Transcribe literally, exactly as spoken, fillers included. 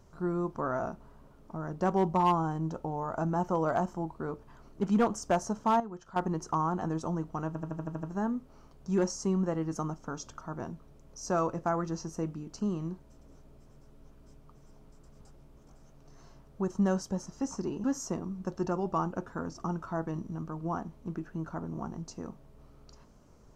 group or a or a double bond or a methyl or ethyl group, if you don't specify which carbon it's on and there's only one of them, you assume that it is on the first carbon. So if I were just to say butene, with no specificity, you assume that the double bond occurs on carbon number one, in between carbon one and two.